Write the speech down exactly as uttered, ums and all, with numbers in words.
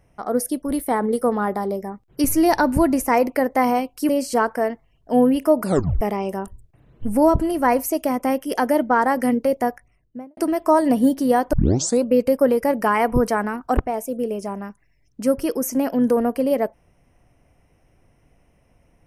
और उसकी पूरी फैमिली को मार डालेगा। इसलिए अब वो डिसाइड करता है कि देश जाकर ओमी को घर कराएगा। वो अपनी वाइफ से कहता है कि अगर बारह घंटे तक मैंने तुम्हें कॉल नहीं किया तो उसे बेटे को लेकर गायब हो जाना और पैसे भी ले जाना, जो कि उसने उन दोनों के लिए रख